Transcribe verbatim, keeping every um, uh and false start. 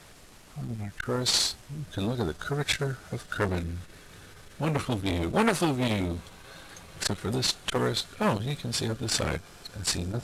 On our course, you can look at the curvature of Kerbin. Wonderful view, wonderful view! Except for this tourist. Oh, you can see up this side and see nothing.